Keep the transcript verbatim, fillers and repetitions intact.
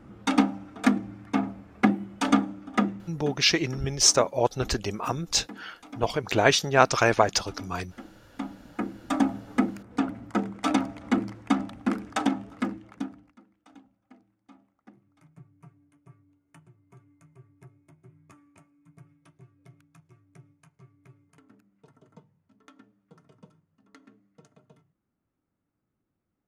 Der brandenburgische Innenminister ordnete dem Amt noch im gleichen Jahr drei weitere Gemeinden.